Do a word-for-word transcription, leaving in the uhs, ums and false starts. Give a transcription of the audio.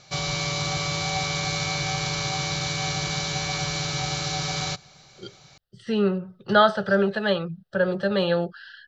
Sim, nossa, pra mim também. Pra mim também. Eu